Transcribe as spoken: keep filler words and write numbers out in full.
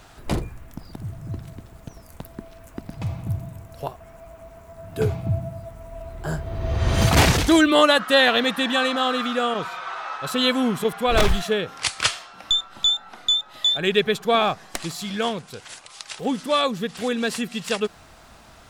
trois, deux, un. Tout le monde à terre et mettez bien les mains en évidence. Asseyez-vous, sauve-toi là au guichet. Allez, dépêche-toi, t'es si lente. Rouille-toi ou je vais te trouver le massif qui te sert de...